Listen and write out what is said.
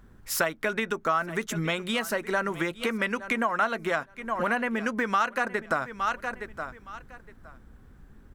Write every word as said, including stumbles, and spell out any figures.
Cycle ਦੀ ਦੁਕਾਨ ਵਿੱਚ ਮਹਿੰਗੀਆਂ ਸਾਈਕਲਾਂ ਨੂੰ ਵੇਖ ਕੇ ਮੈਨੂੰ ਘਿਨਾਉਣਾ ਲੱਗਿਆ। ਉਹਨਾਂ ਨੇ ਮੈਨੂੰ ਬਿਮਾਰ ਕਰ ਦਿੱਤਾ।